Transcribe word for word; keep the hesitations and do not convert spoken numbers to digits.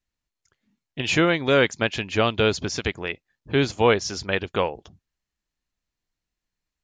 Ensuing lyrics mention John Doe specifically, whose voice is made of gold.